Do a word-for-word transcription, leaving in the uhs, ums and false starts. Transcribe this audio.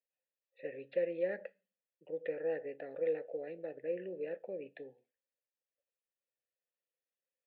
Zerbitzariak, routerrak eta horrelako hainbat gailu beharko ditugu.